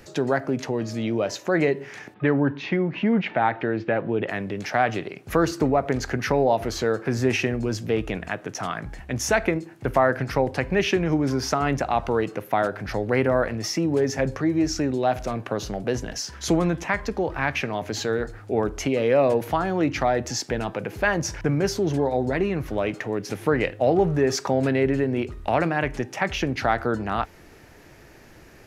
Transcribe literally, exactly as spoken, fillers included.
directly towards the U S frigate, there were two huge factors that would end in tragedy. First, the weapons control officer position was vacant at the time. And second, the fire control technician who was assigned to operate the fire control radar and the CIWS had previously left on personal business. So when the tactical action officer, or T A O, finally tried to spin up a defense, the missiles were already in flight towards the frigate. All of this culminated in the automatic detection tracker not